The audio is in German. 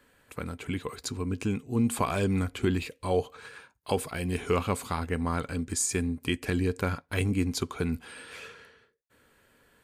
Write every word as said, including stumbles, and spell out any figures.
natürlich euch zu vermitteln und vor allem natürlich auch auf eine Hörerfrage mal ein bisschen detaillierter eingehen zu können.